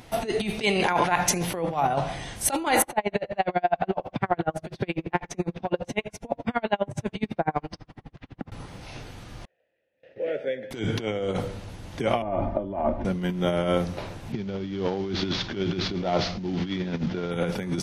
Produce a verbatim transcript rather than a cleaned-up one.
that you've been out of acting for a while. Some might say that there are a lot of parallels between acting and politics. What parallels have you found? Well, I think that uh, there are a lot. I mean, uh, you know, you're always as good as the last movie, and uh, I think the